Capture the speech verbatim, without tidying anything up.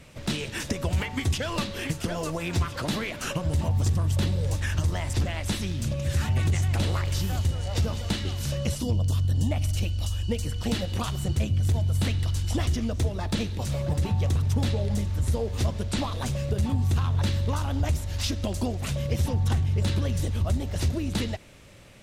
Yeah, they gon' make me kill him and throw away my career. I'm a mother's firstborn, a last bad seed, and that's the life. Yo, it's all about the next caper. Niggas claiming problems and acres for the sake of snatching up all that paper. When me and my crew roll meet the soul of the twilight, the news highlight. A lot of nights, shit don't go right. It's so tight, it's blazing. A nigga squeezed in that.